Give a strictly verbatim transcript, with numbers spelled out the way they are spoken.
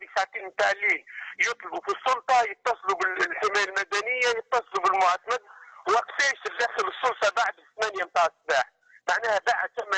ساكن تالي يطلبوا في السلطه، يتصلوا بالحمايه المدنيه، يتصلوا بالمعتمد، وقتاش دخل السلطه بعد ثمانية متاع الصباح، معناها بعد ثم